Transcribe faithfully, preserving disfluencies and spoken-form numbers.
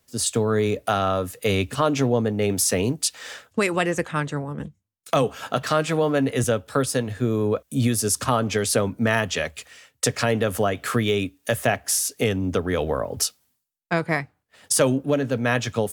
the story of a conjure woman named Saint. Wait, what is a conjure woman? Oh, a conjure woman is a person who uses conjure, so magic, to kind of like create effects in the real world. Okay. So one of the magical